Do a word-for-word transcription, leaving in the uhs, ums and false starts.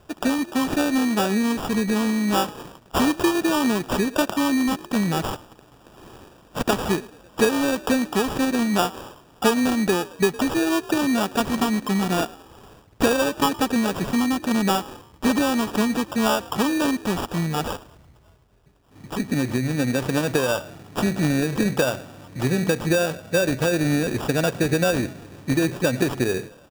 県厚生連が運営する病院は救急医療の中核を担っています。しかし、ジェイエー 県厚生連は今年度ろくじゅうおくえんの赤字が見込まれ、経営改革が進まなければ医療の存続は困難としています。地域の住民の皆様方や地域に根付いた自分たちがやはり頼りにしていかなくちゃいけない医療機関として